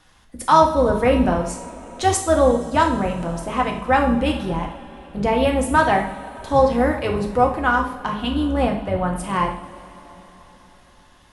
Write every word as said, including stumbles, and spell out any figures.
It's all full of rainbows, just little young rainbows that haven't grown big yet, and Diana's mother told her it was broken off a hanging lamp they once had.